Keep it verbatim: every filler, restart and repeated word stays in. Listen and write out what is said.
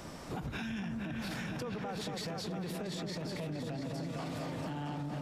Talk about success. I mean, the first success came at Benetton. Um,